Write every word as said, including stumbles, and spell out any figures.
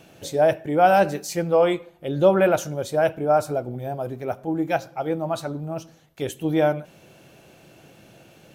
Universidades privadas, siendo hoy el doble las universidades privadas en la Comunidad de Madrid que las públicas, habiendo más alumnos que estudian